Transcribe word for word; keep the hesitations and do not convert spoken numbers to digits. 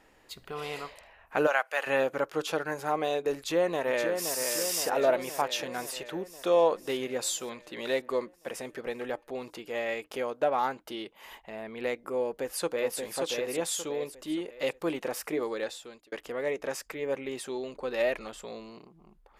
Sì, più o meno. Allora, per, per approcciare un esame del genere, genere, sì, genere allora genere, mi faccio innanzitutto dei riassunti, mi leggo, per esempio prendo gli appunti che, che ho davanti, eh, mi leggo pezzo pezzo, mi faccio dei riassunti e poi li trascrivo quei riassunti, perché magari trascriverli su un quaderno, su un,